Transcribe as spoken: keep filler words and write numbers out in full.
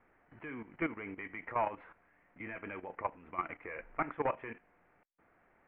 do do ring me, because you never know what problems might occur. Thanks for watching.